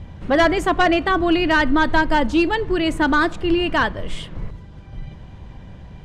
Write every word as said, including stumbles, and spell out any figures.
बता दें, सपा नेता बोले राजमाता का जीवन पूरे समाज के लिए एक आदर्श।